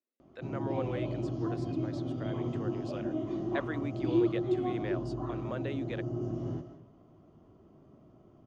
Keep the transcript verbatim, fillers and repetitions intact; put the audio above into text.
The number one way you can support us is by subscribing to our newsletter. Every week you only get two emails. On Monday you get a